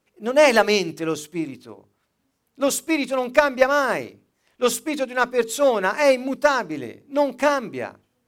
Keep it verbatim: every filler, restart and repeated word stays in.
Non è la mente lo spirito. Lo spirito non cambia mai. Lo spirito di una persona è immutabile, non cambia.